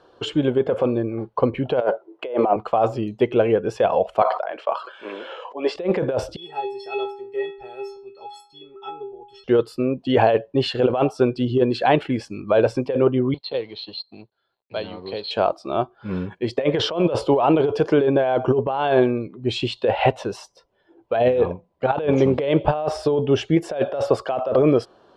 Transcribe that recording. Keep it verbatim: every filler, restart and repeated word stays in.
Spiele wird ja von den Computergamern quasi deklariert, ist ja auch Fakt einfach. Mhm. Und ich denke, dass die halt sich alle auf den Game Pass und auf Steam Angebote stürzen, die halt nicht relevant sind, die hier nicht einfließen, weil das sind ja nur die Retail-Geschichten bei ja, U K-Charts. Ne? Mhm. Ich denke schon, dass du andere Titel in der globalen Geschichte hättest, weil ja. gerade in den Game Pass so, du spielst halt das, was gerade da drin ist.